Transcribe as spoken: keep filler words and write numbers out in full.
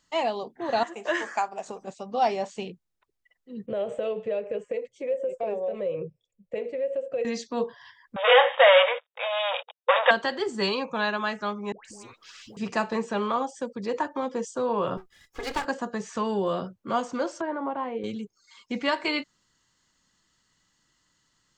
É loucura, assim, tipo, ficava nessa, nessa dor aí, assim. Nossa, o pior é que eu sempre tive essas coisas também. Sempre tive essas coisas, tipo, ver séries e até desenho, quando eu era mais novinha, assim, ficar pensando, nossa, eu podia estar com uma pessoa, podia estar com essa pessoa, nossa, meu sonho é namorar ele. E pior que ele